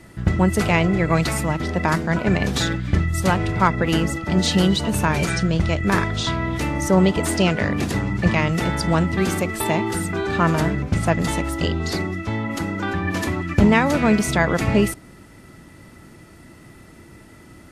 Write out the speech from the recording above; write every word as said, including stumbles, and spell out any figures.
Once again, you're going to select the background image, select Properties, and change the size to make it match. So we'll make it standard. Again, it's one three six six, seven six eight. And now we're going to start replacing